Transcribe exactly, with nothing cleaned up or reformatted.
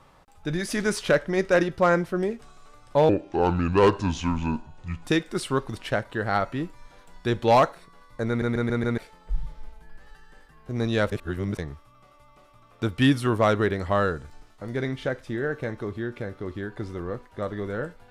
Did you see this checkmate that he planned for me? Oh, I mean, that deserves it. You take this rook with check, you're happy. They block, and then and then, and then, and then you have thing. The beads were vibrating hard. I'm getting checked here. I can't go here, can't go here because of the rook. Gotta go there.